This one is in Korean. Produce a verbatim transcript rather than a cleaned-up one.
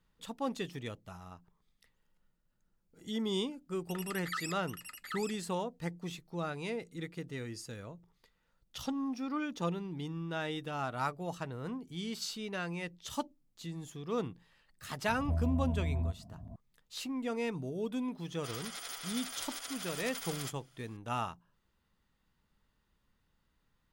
첫 번째 줄이었다. 이미 그 공부를 했지만 교리서 백구십구 항에 이렇게 되어 있어요. 천주를 저는 믿나이다 라고 하는 이 신앙의 첫 진술은 가장 근본적인 것이다. 신경의 모든 구절은 이 첫 구절에 종속된다.